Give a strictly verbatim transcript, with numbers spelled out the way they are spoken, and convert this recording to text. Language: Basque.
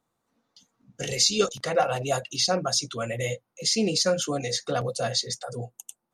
Presio ikaragarriak izan bazituen ere, ezin izan zuen esklabotza ezeztatu.